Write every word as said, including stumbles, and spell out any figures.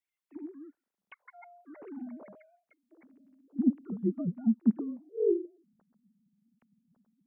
Così fantastico.